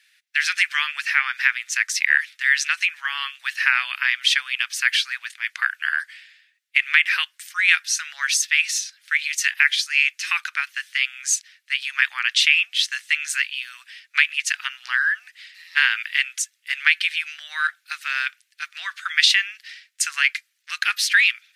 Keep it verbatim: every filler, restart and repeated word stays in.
There's nothing wrong with how I'm having sex here. There's nothing wrong with how I'm showing up sexually with my partner. It might help free up some more space for you to actually talk about the things that you might want to change, the things that you might need to unlearn, um, and and might give you more of a, a more permission to, like, look upstream